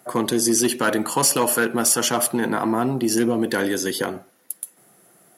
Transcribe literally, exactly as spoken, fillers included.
konnte sie sich bei den Crosslauf-Weltmeisterschaften in Amman die Silbermedaille sichern.